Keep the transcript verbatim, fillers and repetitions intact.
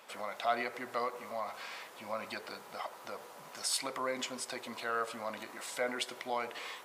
If you want to tidy up your boat, you want to you want to get the, the, the, the slip arrangements taken care of, you want to get your fenders deployed,